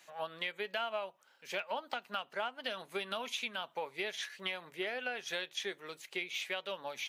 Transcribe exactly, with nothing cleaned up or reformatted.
on nie wydawał, że on tak naprawdę wynosi na powierzchnię wiele rzeczy w ludzkiej świadomości.